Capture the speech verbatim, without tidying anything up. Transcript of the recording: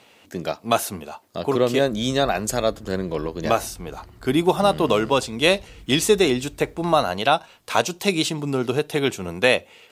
든가. 맞습니다. 아, 그러면 이 년 안 살아도 되는 걸로 그냥. 맞습니다. 그리고 하나 음. 또 넓어진 게 일 세대 일 주택뿐만 아니라 다주택이신 분들도 혜택을 주는데